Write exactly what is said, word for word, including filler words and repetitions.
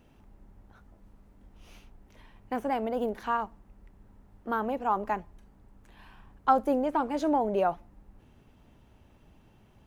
นักแสดงไม่ได้กินข้าวมาไม่พร้อมกันเอาจริงนี่ซ้อมแค่ชั่วโมงเดียว